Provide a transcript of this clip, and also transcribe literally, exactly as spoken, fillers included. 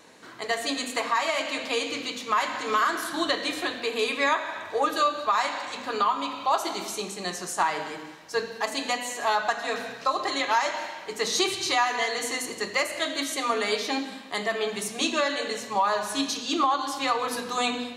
And I think it's the higher educated which might demand through their different behavior also quite economic positive things in a society. So I think that's, uh, but you're totally right, it's a shift share analysis, it's a descriptive simulation, and I mean with Miguel in these more C G E models we are also doing,